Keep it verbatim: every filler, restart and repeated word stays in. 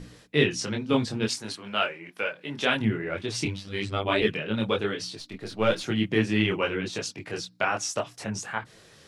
is. I mean, long-term listeners will know that in January, I just seem to lose my way a bit. I don't know whether it's just because work's really busy or whether it's just because bad stuff tends to happen